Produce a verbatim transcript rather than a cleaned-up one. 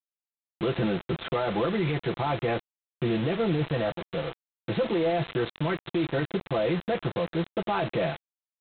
Listen and subscribe wherever you get your podcast so you never miss an episode. Or simply ask your smart speaker to play Spectrafocus, the podcast.